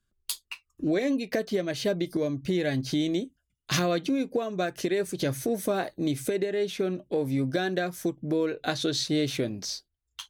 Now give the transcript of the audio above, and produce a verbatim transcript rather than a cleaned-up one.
Wengi kati ya mashabiki wa mpira nchini hawajui kwamba kirefu cha FUFA ni Federation of Uganda Football Associations.